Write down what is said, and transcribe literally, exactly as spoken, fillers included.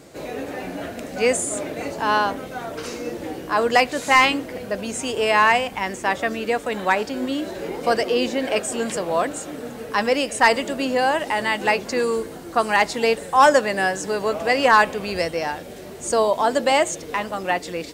Yes, uh, I would like to thank the B C A I and Sasha Media for inviting me for the Asian Excellence Awards. I'm very excited to be here, and I'd like to congratulate all the winners who have worked very hard to be where they are. So all the best and congratulations.